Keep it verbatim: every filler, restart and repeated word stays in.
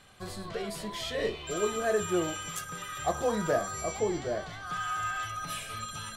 This is basic shit. All you had to do, I'll call you back. I'll call you back.